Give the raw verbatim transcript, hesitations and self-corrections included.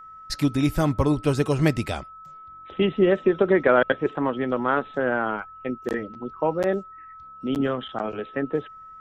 que utilizan productos de cosmética. Sí, sí, es cierto que cada vez estamos viendo más eh, gente muy joven, niños, adolescentes,